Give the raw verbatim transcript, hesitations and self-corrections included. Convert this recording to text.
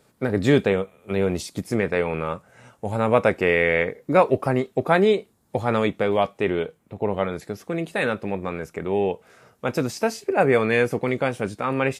なんか絨毯のように敷き詰めたようなお花畑が丘に、丘にお花をいっぱい植わってるところがあるんですけど、そこに行きたいなと思ったんですけど、まあちょっと下調べをね、そこに関してはちょっとあんまり